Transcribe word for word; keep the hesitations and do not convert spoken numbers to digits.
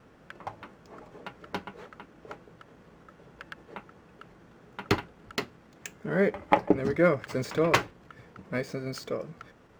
Alright, there we go. It's installed. Nice and installed.